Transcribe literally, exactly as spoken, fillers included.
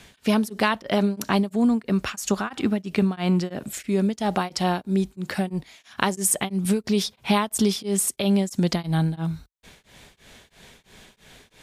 Wir haben sogar ähm, eine Wohnung im Pastorat über die Gemeinde für Mitarbeiter mieten können. Also es ist ein wirklich herzliches, enges Miteinander.